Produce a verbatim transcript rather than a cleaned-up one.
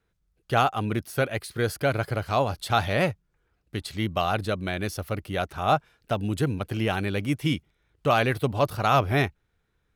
کیا امرتسر ایکسپریس کا رکھ رکھاؤ اچھا ہے؟ پچھلی بار جب میں نے سفر کیا تھا تب مجھے متلی آنے لگی تھی۔ ٹوائلٹ تو بہت خراب ہیں۔